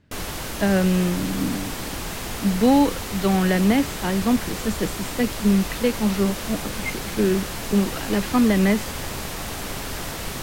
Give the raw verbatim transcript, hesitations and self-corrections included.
Hem, beau dans la messe, par exemple, ça ça c'est ça qui me plaît quand je reprends je je au à la fin de la messe